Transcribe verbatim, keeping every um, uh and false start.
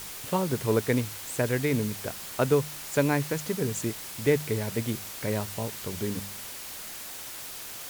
ꯏꯝꯐꯥꯜꯗ ꯊꯣꯛꯂꯛꯀꯅꯤ ꯁꯦꯇꯔꯗꯦ ꯅꯨꯃꯤꯠꯇ ꯑꯗꯣ ꯁꯉꯥꯏ ꯐꯦꯁꯇꯤꯚꯦꯜ ꯑꯁꯤ ꯗꯦꯠ ꯀꯌꯥꯗꯒꯤ ꯀꯌꯥ ꯐꯥꯎ ꯇꯧꯗꯣꯏꯅꯣ?